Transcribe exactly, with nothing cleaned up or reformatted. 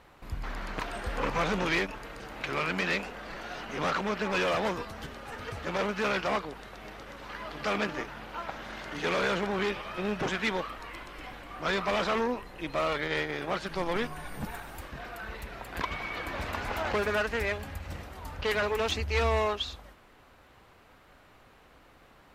Me parece muy bien que lo eliminen, y más como tengo yo la voz. Yo me he retirado del tabaco, totalmente. Y yo lo veo eso muy bien, muy positivo. Más bien para la salud y para que marche todo bien. Pues me parece bien. Que en algunos sitios